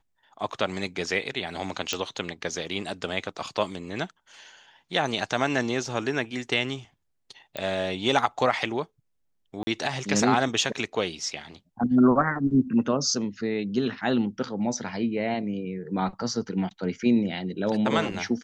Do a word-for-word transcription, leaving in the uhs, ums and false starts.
اكتر من الجزائر. يعني هو ما كانش ضغط من الجزائريين قد ما هي كانت اخطاء مننا. يعني اتمنى ان يظهر لنا جيل تاني آه، يلعب كرة حلوة ويتأهل يا كأس ريت. العالم بشكل كويس يعني. انا الواحد متوسم في الجيل الحالي لمنتخب مصر حقيقه، يعني مع كثره المحترفين، يعني لاول مره اتمنى. نشوف